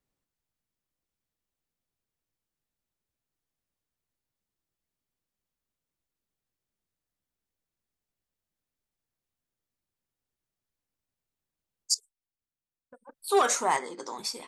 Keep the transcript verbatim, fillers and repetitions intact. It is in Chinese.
做出来的一个东西。